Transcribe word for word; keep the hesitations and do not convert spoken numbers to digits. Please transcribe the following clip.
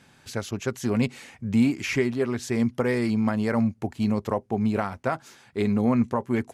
queste associazioni di sceglierle sempre in maniera un pochino troppo mirata e non proprio